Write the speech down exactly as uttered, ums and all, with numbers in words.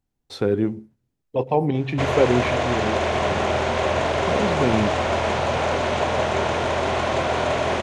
Série totalmente diferente de outras. Mas bem,